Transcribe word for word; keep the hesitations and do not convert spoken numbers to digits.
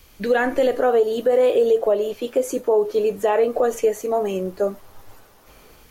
Durante le prove libere e le qualifiche si può utilizzare in qualsiasi momento.